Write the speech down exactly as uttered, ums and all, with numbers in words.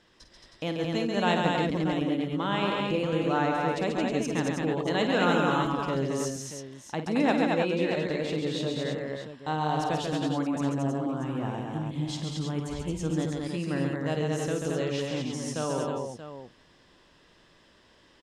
And the thing that I've been implementing in my daily life, which I think is kind of cool, and I do it on and off because I do have a major addiction to sugar, uh, especially in the mornings when I love my uh, International Delights hazelnut creamer. That is so delicious and so